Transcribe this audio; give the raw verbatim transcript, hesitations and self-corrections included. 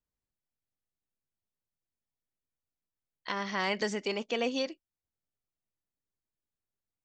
Ajá, entonces tienes que elegir.